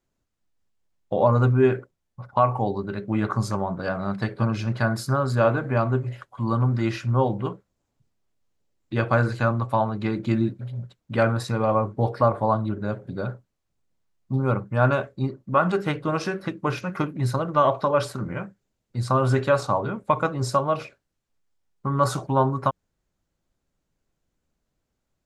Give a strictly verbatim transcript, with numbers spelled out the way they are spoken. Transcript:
O arada bir fark oldu direkt bu yakın zamanda. Yani hani teknolojinin kendisinden ziyade bir anda bir kullanım değişimi oldu. Yapay zekanın da falan da gel, gel- gelmesiyle beraber botlar falan girdi hep bir de. Bilmiyorum. Yani in- bence teknoloji tek başına kötü, insanları daha aptallaştırmıyor. İnsanlara zeka sağlıyor. Fakat insanlar bunu nasıl kullandığı